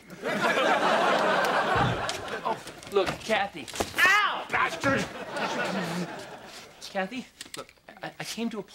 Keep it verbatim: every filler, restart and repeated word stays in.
Oh, look, Kathy. Ow, bastard! Kathy, look, I, I came to a